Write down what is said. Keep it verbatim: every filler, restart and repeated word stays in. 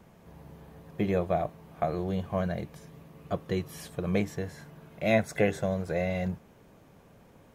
video about Halloween Horror Nights updates for the Maces and Scare Zones and